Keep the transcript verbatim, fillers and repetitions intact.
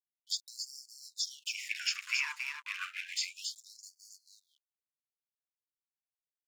Filosofía diaria de análisis.